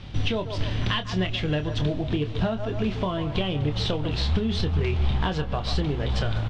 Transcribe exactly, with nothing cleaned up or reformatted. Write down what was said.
Jobs adds an extra level to what would be a perfectly fine game if sold exclusively as a bus simulator.